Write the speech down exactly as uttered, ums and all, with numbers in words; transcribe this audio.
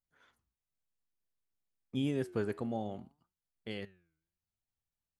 Y después de como eh,